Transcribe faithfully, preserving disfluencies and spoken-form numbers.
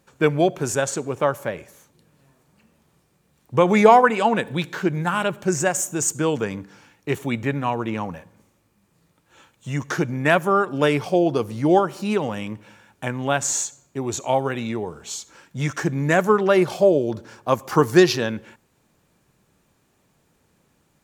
then we'll possess it with our faith. But we already own it. We could not have possessed this building if we didn't already own it. You could never lay hold of your healing unless it was already yours. You could never lay hold of provision